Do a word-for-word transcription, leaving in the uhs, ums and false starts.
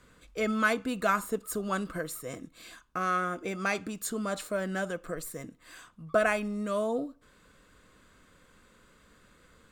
It might be gossip to one person. Um, it might be too much for another person. But I know